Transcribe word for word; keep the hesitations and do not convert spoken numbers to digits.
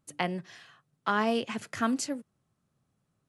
And I have come to